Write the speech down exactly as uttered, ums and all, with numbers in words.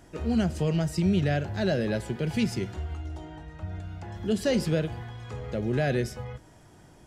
una forma similar a la de la superficie. Los icebergs tabulares